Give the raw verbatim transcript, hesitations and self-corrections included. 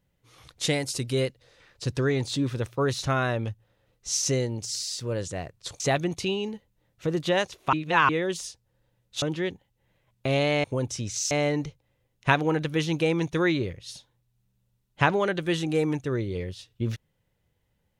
chance to get to three and two for the first time since, what is that, seventeen for the Jets? Five years, one hundred twenty, and haven't won a division game in three years. Haven't won a division game in three years. You've